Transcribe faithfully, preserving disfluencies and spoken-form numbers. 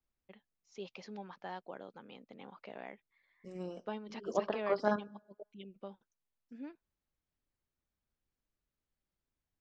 si es que su mamá está de acuerdo también, tenemos que ver. Eh, Tipo, hay muchas y cosas otra que ver, cosa, tenemos poco tiempo. Ujú.